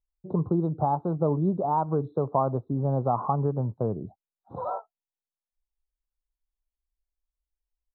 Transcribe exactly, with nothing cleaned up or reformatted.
completed passes. The league average so far this season is one hundred thirty.